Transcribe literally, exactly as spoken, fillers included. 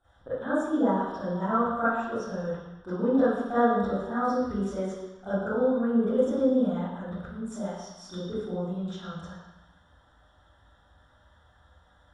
But as he laughed and a loud crash was heard, the window fell into a thousand pieces, a gold ring glittered in the air, and the princess stood before the enchanter.